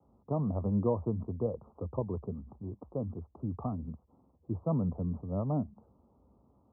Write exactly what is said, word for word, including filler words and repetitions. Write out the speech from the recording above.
Gunn having got into debt to the publican to the extent of two pounds, he summoned him for their mount.